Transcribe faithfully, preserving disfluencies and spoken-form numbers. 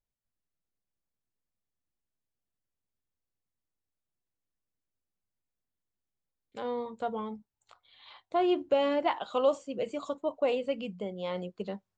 اه طبعا. طيب آه، لا خلاص، يبقى دي خطوة كويسة جدا يعني وكده.